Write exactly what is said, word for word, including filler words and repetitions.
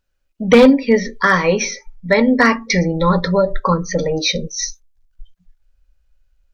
Then his eyes went back to the northward constellations.